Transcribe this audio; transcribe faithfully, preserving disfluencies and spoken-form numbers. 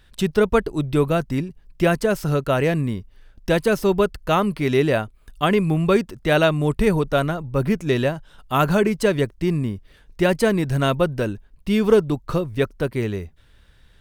चित्रपट उद्योगातील त्याच्या सहकाऱ्यांनी, त्याच्यासोबत काम केलेल्या आणि मुंबईत त्याला मोठे होताना बघितलेल्या आघाडीच्या व्यक्तींनी त्याच्या निधनाबद्दल तीव्र दुःख व्यक्त केले.